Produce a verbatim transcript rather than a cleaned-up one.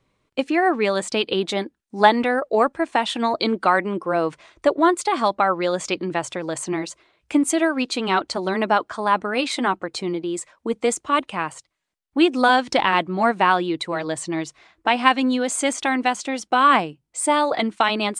If you're a real estate agent, lender, or professional in Garden Grove that wants to help our real estate investor listeners, consider reaching out to learn about collaboration opportunities with this podcast. We'd love to add more value to our listeners by having you assist our investors buy, sell, and finance